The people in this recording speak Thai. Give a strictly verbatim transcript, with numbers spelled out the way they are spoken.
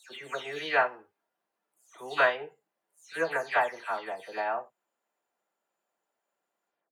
คุณพิมพ์วันนี้หรือยังรู้ไหมเรื่องนั้นกลายเป็นข่าวใหญ่ไปแล้ว